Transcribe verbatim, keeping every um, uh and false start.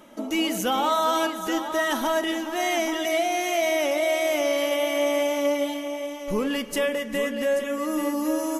दी जात ते हर वेले फुल चढ़ दे दरूद